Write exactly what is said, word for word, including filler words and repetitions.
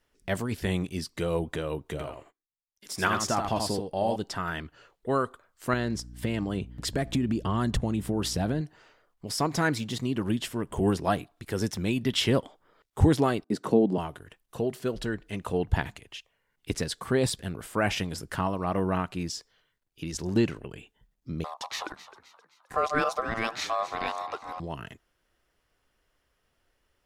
everything is go, go, go. It's nonstop hustle all the time. Work, friends, family, expect you to be on twenty-four seven. Well, sometimes you just need to reach for a Coors Light because it's made to chill. Coors Light is cold lagered, cold filtered, and cold packaged. It's as crisp and refreshing as the Colorado Rockies. It is literally made to chill. Wine.